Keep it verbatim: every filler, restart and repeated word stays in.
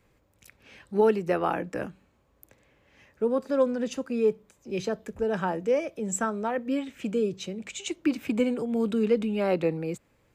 Wall-E de vardı. Robotlar onları çok iyi yaşattıkları halde insanlar bir fide için, küçücük bir fidenin umuduyla dünyaya dönmeyi